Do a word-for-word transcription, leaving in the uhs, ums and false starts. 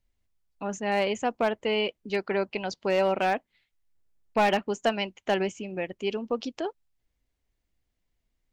O sea, esa parte yo creo que nos puede ahorrar para justamente tal vez invertir un poquito.